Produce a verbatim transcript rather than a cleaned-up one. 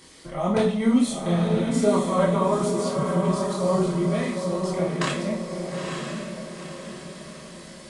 Ahmed used, and instead of five dollars, it's fifty-six dollars a eBay, so it's kind of interesting.